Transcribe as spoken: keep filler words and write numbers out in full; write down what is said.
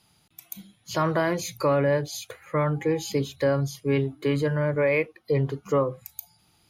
Sometimes collapsed frontal systems will degenerate into trough.